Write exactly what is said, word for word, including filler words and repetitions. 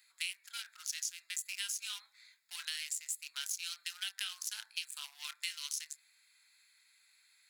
dentro del proceso de investigación por la desestimación de una causa en favor de dos ex